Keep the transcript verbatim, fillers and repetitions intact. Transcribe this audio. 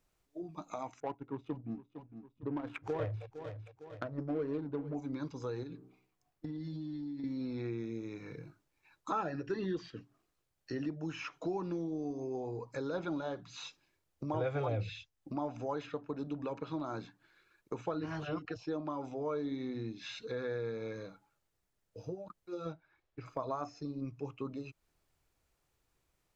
Uma, a foto que eu subi do mascote animou ele, deu movimentos a ele. E. Ah, ainda tem isso. Ele buscou no Eleven Labs uma Eleven voz, Labs. uma voz para poder dublar o personagem. Eu falei com ele que ia ser uma voz é, rouca e falasse em português